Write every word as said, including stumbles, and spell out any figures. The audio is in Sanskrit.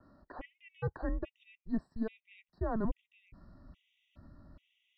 खण्डे खण्डे यस्य व्याख्यानं